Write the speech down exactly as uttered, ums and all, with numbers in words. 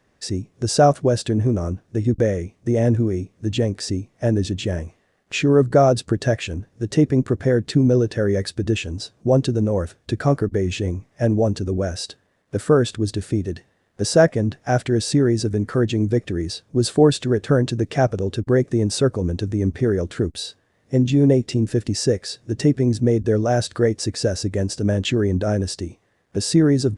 See, the southwestern Hunan, the Hubei, the Anhui, the Jiangxi, and the Zhejiang. Sure of God's protection, the Taiping prepared two military expeditions, one to the north, to conquer Beijing, and one to the west. The first was defeated. The second, after a series of encouraging victories, was forced to return to the capital to break the encirclement of the imperial troops. In June eighteen fifty-six, the Taipings made their last great success against the Manchurian dynasty. A series of